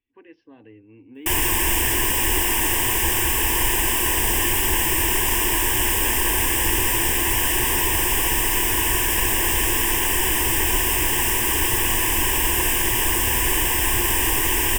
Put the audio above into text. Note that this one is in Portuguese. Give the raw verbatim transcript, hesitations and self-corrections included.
Por esse lado aí, meio...